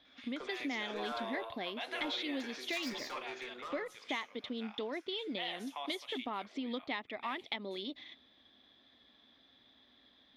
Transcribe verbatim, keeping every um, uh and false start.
Missus Manley to her place, as she was a stranger. Bert sat between Dorothy and Nan. Mister Bobbsey looked after Aunt Emily.